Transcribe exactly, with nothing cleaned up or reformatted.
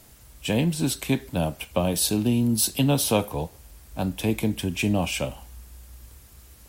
James is kidnapped by Celine's inner circle and taken to Genosha.